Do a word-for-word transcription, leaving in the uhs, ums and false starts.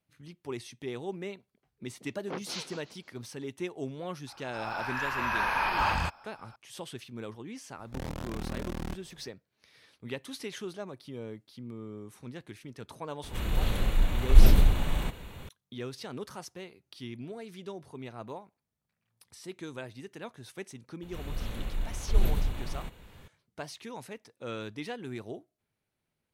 public pour les super-héros, mais, mais c'était pas devenu systématique comme ça l'était au moins jusqu'à Avengers Endgame. Là, tu sors ce film-là aujourd'hui, ça a beaucoup, ça a beaucoup plus de succès. Donc il y a toutes ces choses-là moi, qui, euh, qui me font dire que le film était trop en avance sur son temps. Il y a aussi, il y a aussi un autre aspect qui est moins évident au premier abord, c'est que, voilà, je disais tout à l'heure que en fait, c'est une comédie romantique, mais qui n'est pas si romantique que ça, parce que, en fait, euh, déjà, le héros,